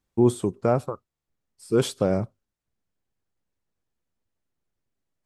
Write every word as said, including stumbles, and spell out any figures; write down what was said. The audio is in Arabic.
فلوس وبتاع ف- بس قشطة يعني.